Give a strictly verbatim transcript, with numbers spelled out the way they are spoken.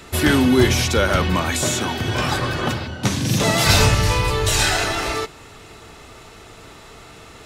If you wish to have my soul.